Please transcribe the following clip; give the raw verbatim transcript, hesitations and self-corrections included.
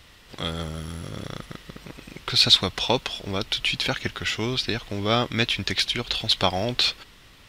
euh, que ça soit propre, on va tout de suite faire quelque chose, c'est-à-dire qu'on va mettre une texture transparente